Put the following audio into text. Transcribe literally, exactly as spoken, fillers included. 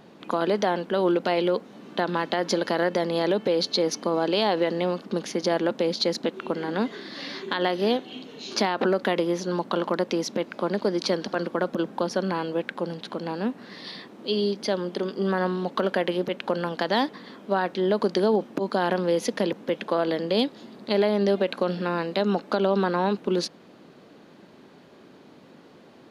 చేసుకోవాలి. దాంట్లో ఉల్లిపాయలు, టమాటా, జీలకర్ర, ధనియాలు పేస్ట్ చేసుకోవాలి. అవన్నీ మిక్సీ జార్లో పేస్ట్ చేసి పెట్టుకున్నాను. అలాగే చేపలు కడిగేసిన ముక్కలు కూడా తీసి పెట్టుకొని కొద్దిగా చింతపండు కూడా పులుపు కోసం నానబెట్టుకొని ఉంచుకున్నాను. ఈ సముద్రం మనం ముక్కలు కడిగి పెట్టుకున్నాం కదా, వాటిల్లో కొద్దిగా ఉప్పు కారం వేసి కలిపి పెట్టుకోవాలండి. ఇలా ఎందుకు పెట్టుకుంటున్నాం అంటే ముక్కలు మనం పులుసు